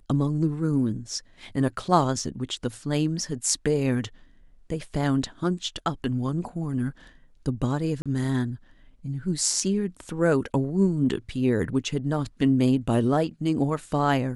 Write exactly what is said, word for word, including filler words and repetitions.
Among the ruins, in a closet which the flames had spared, they found hunched up in one corner the body of a man, in whose seared throat a wound appeared which had not been made by lightning or fire,